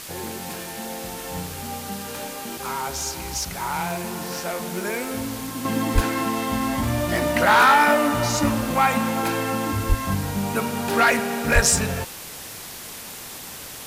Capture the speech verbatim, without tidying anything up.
I see skies of blue and clouds of white, the bright blessed